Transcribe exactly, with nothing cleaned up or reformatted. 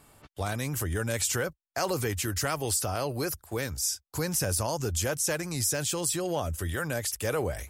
Planning for your next trip? Elevate your travel style with Quince. Quince has all the jet-setting essentials you'll want for your next getaway,